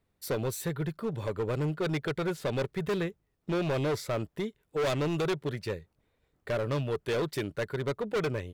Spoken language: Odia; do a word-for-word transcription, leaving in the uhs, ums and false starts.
ସମସ୍ୟାଗୁଡ଼ିକୁ ଭଗବାନଙ୍କ ନିକଟରେ ସମର୍ପି ଦେଲେ ମୋ ମନ ଶାନ୍ତି ଓ ଆନନ୍ଦରେ ପୂରିଯାଏ, କାରଣ ମୋତେ ଆଉ ଚିନ୍ତା କରିବାକୁ ପଡ଼େ ନାହିଁ।